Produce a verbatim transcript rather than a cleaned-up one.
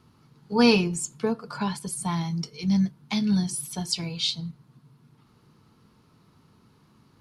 Waves broke across the sand in an endless susurration.